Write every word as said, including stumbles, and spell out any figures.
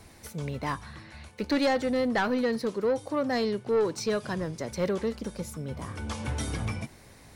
있습니다. 빅토리아주는 나흘 연속으로 코로나십구 지역 감염자 제로를 기록했습니다.